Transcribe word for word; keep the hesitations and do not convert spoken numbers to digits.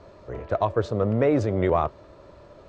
to offer some amazing new options.